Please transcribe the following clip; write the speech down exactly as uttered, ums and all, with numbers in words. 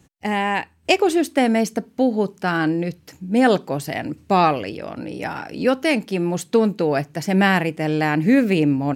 Ää, ekosysteemeistä puhutaan nyt melkoisen paljon ja jotenkin musta tuntuu, että se määritellään hyvin